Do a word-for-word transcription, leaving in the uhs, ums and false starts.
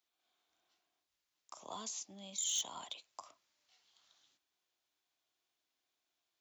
классный шарик